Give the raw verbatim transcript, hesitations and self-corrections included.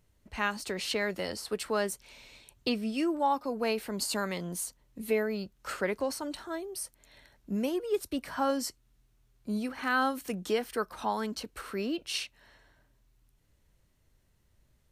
pastor share this, which was, if you walk away from sermons very critical sometimes, maybe it's because you have the gift or calling to preach,